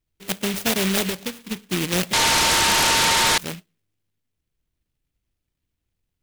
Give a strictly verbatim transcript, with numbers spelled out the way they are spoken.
a pensare in modo costruttivo.